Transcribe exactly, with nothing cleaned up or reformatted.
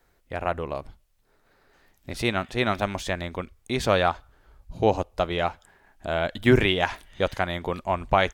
ja Radulov. Niin siinä on, siinä on semmosia niin kuin isoja, huohottavia ö, jyriä, jotka niin kuin on paitsi